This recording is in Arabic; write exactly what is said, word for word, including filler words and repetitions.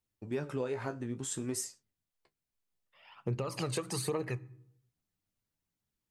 وبياكلوا اي حد بيبص لميسي. انت اصلا شفت الصوره اللي كانت